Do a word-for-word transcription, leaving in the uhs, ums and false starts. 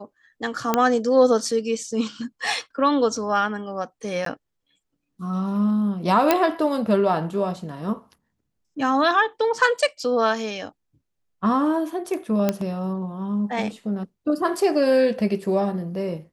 그냥 가만히 누워서 즐길 수 있는 그런 거 좋아하는 것 같아요. 아, 야외 활동은 별로 안 좋아하시나요? 야외 활동 산책 좋아해요. 아, 산책 좋아하세요. 아, 네. 그러시구나. 또 산책을 되게 좋아하는데.